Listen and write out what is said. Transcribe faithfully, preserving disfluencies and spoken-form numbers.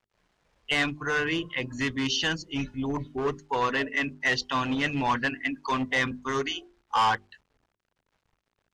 Temporary exhibitions include both foreign and Estonian modern and contemporary art.